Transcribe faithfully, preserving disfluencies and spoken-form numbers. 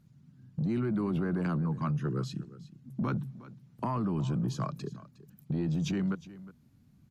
Deal with those where they have no controversy. But all those should be sorted. The A G Chamber